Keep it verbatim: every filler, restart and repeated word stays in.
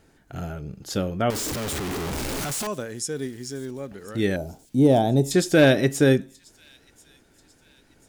Um, so that was that was pretty cool. I saw that. He said he he said he loved it, right? Yeah, yeah, and it's just a it's a